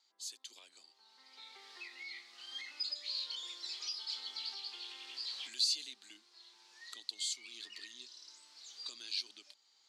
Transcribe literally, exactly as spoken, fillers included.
cet ouragan. Le ciel est bleu quand ton sourire brille comme un jour de